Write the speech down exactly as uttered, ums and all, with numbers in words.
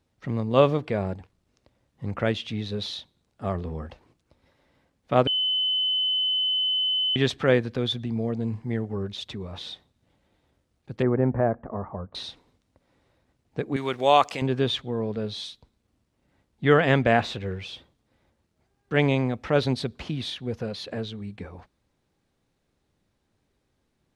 from the love of God in Christ Jesus our Lord. Father, we just pray that those would be more than mere words to us, but they would impact our hearts, that we would walk into this world as your ambassadors, bringing a presence of peace with us as we go.